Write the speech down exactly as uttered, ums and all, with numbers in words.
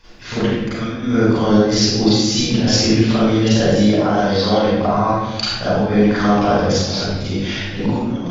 Il faudrait quand même qu'on aussi la cellule familiale, c'est-à-dire à la maison, les parents, la première grande part de responsabilité. Les